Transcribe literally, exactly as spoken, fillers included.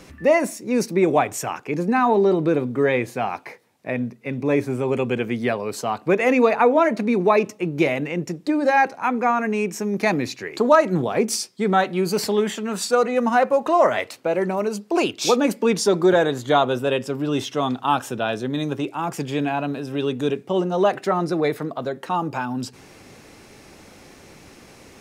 This used to be a white sock. It is now a little bit of gray sock. And in places a little bit of a yellow sock. But anyway, I want it to be white again, and to do that, I'm gonna need some chemistry. To whiten whites, you might use a solution of sodium hypochlorite, better known as bleach. What makes bleach so good at its job is that it's a really strong oxidizer, meaning that the oxygen atom is really good at pulling electrons away from other compounds.